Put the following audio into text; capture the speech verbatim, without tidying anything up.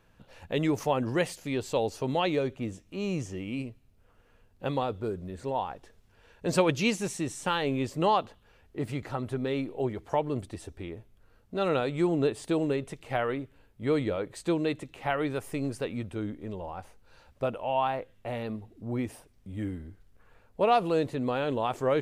and you'll find rest for your souls. For my yoke is easy and my burden is light. And so what Jesus is saying is not, if you come to me, all your problems disappear. No, no, no, you'll ne- still need to carry your yoke, still need to carry the things that you do in life, but I am with you. What I've learned in my own life,